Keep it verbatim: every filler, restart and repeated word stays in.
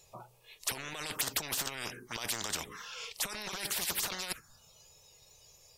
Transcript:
정말로 뒤통수를 맞은 거죠. 천구백칠십삼 년